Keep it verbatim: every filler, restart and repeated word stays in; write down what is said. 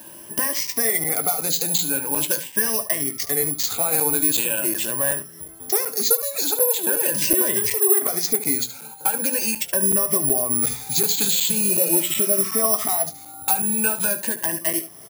Best thing about this incident was that Phil ate an entire one of these yeah. cookies and went, something, something was weird. Like, there's something weird about these cookies. I'm going to eat another one just to see what was... So then Phil had another cookie and ate